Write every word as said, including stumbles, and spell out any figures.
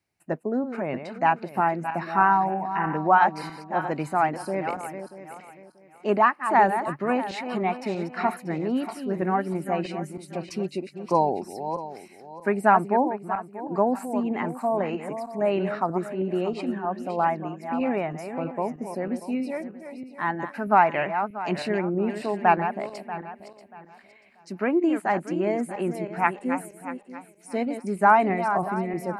the blueprint that defines the how and the what of the design service. It acts as a bridge connecting customer needs with an organization's strategic goals. For example, Goldstein and colleagues explain how this mediation helps align the experience for both the service user and the provider, ensuring mutual benefit. To bring these ideas into practice, service designers often use a